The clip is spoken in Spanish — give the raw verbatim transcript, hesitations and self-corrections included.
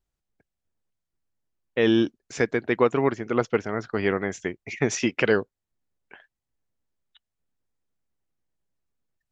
El setenta y cuatro por ciento de las personas escogieron este. Sí, creo.